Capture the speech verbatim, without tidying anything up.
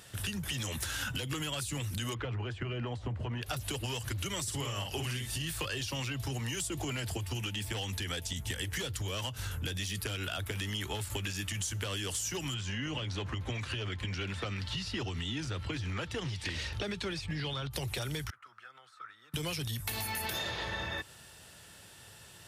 Pinon. L'agglomération du Bocage-Bressuret lance son premier afterwork demain soir. Objectif, échanger pour mieux se connaître autour de différentes thématiques. Et puis à Thouars, la Digital Academy offre des études supérieures sur mesure. Exemple concret avec une jeune femme qui s'y est remise après une maternité. La météo est du journal, temps calme et plutôt bien ensoleillé demain jeudi.